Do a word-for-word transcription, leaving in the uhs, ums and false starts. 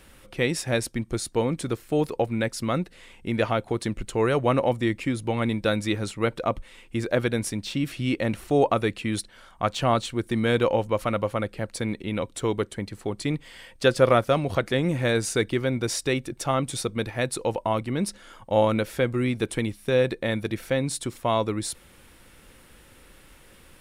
Case has been postponed to the fourth of next month in the High Court in Pretoria. One of the accused, Bongani Ntanzi, has wrapped up his evidence in chief. He and four other accused are charged with the murder of Bafana Bafana captain in October twenty fourteen. Judge Ratha Mokgatleng has given the state time to submit heads of arguments on February the twenty-third and the defense to file the response.